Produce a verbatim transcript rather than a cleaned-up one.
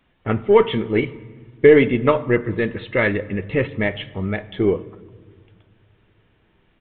Unfortunately, Berry did not represent Australia in a Test match on that tour.